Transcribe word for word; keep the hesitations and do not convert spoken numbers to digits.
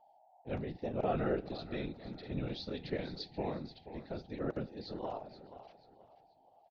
Everything on earth is being continuously transformed because the earth is alive.